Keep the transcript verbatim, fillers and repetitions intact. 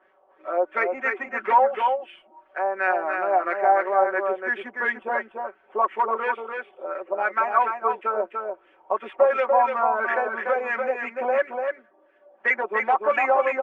Uh, twee identieke goals. goals. En uh, uh, nou ja, dan krijgen we een discussiepuntje vlak voor de rust. Uh, vanuit mijn oogpunt uh, had de speler van uh, G V V en net die klem. Ik denk dat we makkelijk hadden